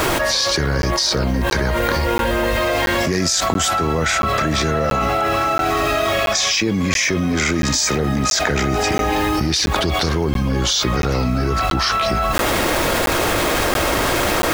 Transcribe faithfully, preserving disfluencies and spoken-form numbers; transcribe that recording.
стирает сальной тряпкой. Я искусство ваше презирал. С чем еще мне жизнь сравнить, скажите, если кто-то роль мою сыграл на вертушке?